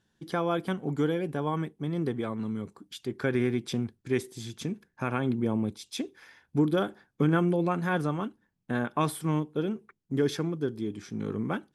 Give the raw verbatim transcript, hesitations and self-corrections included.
Zeka varken o göreve devam etmenin de bir anlamı yok. İşte kariyer için, prestij için, herhangi bir amaç için. Burada önemli olan her zaman e, astronotların yaşamıdır diye düşünüyorum ben.